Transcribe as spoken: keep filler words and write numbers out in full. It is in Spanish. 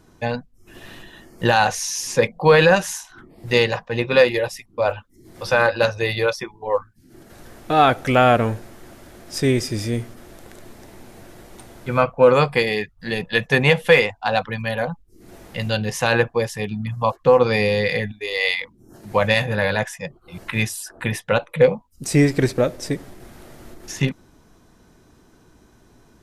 Eran las secuelas de las películas de Jurassic Park, o sea, las de Jurassic World. Ah, claro. Sí, sí, sí. Yo me acuerdo que le, le tenía fe a la primera, en donde sale pues el mismo actor de el de Guardianes de la Galaxia, el Chris, Chris Pratt, creo. Sí, es Chris Pratt, sí. Sí,